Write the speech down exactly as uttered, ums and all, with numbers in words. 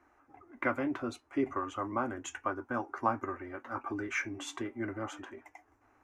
Gaventa's papers are managed by the Belk Library at Appalachian State University.